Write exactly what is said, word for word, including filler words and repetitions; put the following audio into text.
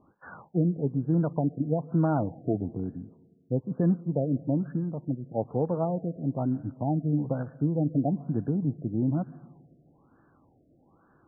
Und äh, die sehen das dann zum ersten Mal Vogelböden. Jetzt ist ja nicht wie bei uns Menschen, dass man sich darauf vorbereitet und dann im Fernsehen oder auf Bildern von ganz viele Babys gesehen hat.